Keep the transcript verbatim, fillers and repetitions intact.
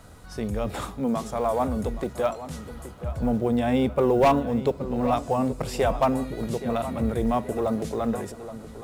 sehingga memaksa lawan untuk tidak mempunyai peluang untuk melakukan persiapan untuk menerima pukulan-pukulan dari